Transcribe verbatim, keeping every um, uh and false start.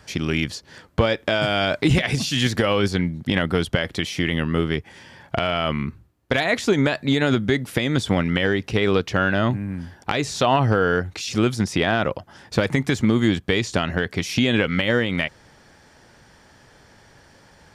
she leaves. But uh, yeah, she just goes and, you know, goes back to shooting her movie. Um, but I actually met, you know, the big famous one, Mary Kay Letourneau. Mm. I saw her, 'cause she lives in Seattle. So I think this movie was based on her because she ended up marrying that